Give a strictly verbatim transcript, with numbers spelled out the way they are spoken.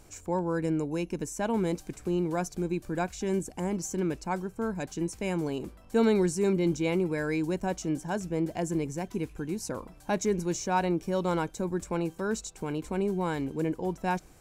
forward in the wake of a settlement between Rust Movie Productions and cinematographer Hutchins' family. Filming resumed in January with Hutchins' husband as an executive producer. Hutchins was shot and killed on October twenty-first, twenty twenty-one, when an old-fashioned